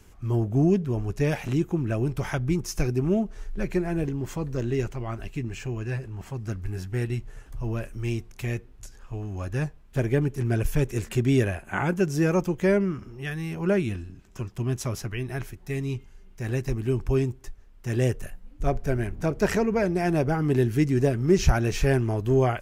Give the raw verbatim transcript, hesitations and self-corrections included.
موجود ومتاح ليكم لو انتوا حابين تستخدموه، لكن انا المفضل ليا طبعا اكيد مش هو ده، المفضل بالنسبه لي هو ميت كات، هو ده. ترجمه الملفات الكبيره عدد زياراته كام؟ يعني قليل، ثلاثمائة وتسعة وسبعين ألف، الثاني ثلاثة مليون بوينت ثلاثة. طب تمام. طب تخيلوا بقى ان انا بعمل الفيديو ده مش علشان موضوع